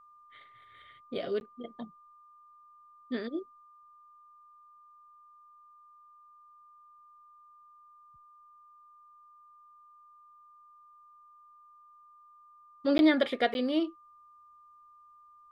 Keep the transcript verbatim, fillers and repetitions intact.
Ya udah. Mm-mm. Mungkin yang terdekat ini